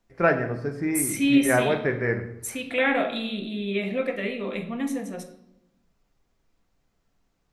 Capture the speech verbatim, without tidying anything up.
extraña, no sé si, si Sí, me hago sí, entender. sí, claro, y, y es lo que te digo, es una sensación